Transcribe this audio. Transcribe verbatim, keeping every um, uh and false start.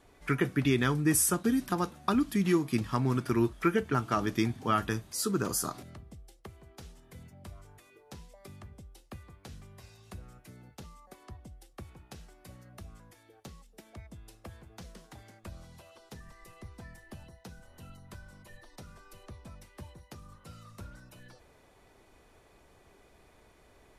Cricket පිටියේ නැවුම් දෙස් සපිරි තවත් අලුත් වීඩියෝකින් හමු වනතුරු ක්‍රිකට් ලංකාව වෙතින් ඔයාට සුබ දවසක්.